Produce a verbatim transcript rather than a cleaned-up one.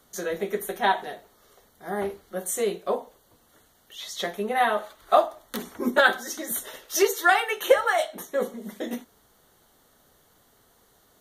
So I think it's the catnip. All right, let's see. Oh, she's checking it out. Oh, no, she's, she's trying to kill it.